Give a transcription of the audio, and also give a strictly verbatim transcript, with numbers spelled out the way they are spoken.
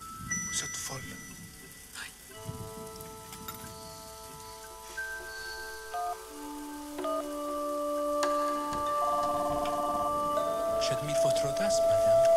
Vous êtes folle. Oui. J'admire votre audace, madame.